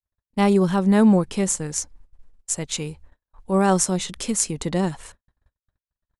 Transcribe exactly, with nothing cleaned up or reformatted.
"Now you will have no more kisses," said she, "or else I should kiss you to death."